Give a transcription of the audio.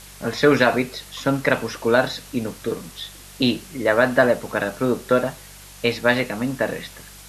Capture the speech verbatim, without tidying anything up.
Els seus hàbits són crepusculars i nocturns i, llevat de l'època reproductora, és bàsicament terrestre.